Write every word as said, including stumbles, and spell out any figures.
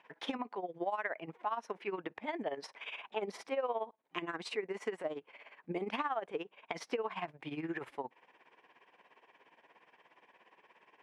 chemical, water, and fossil fuel dependence, and still, and I'm sure this is a mentality, and still have beautiful